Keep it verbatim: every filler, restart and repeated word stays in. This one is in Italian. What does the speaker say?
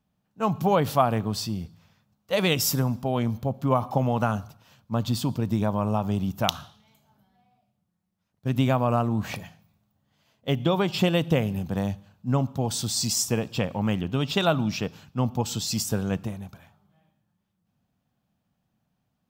Non puoi fare così, devi essere un po', un po' più accomodante. Ma Gesù predicava la verità, predicava la luce. E dove c'è le tenebre non può sussistere, cioè, o meglio, dove c'è la luce non può sussistere le tenebre.